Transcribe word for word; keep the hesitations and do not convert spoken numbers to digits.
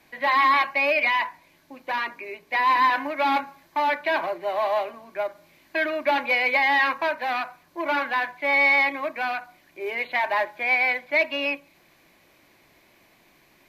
Zápére, után küldtem, uram, ha te hazaludom. Rudom, jöjjön haza, uram, veszén oda, ő se beszél szegény.